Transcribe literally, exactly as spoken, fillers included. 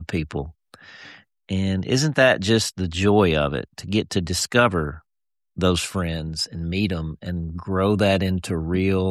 people. And isn't that just the joy of it, to get to discover those friends and meet them and grow that into real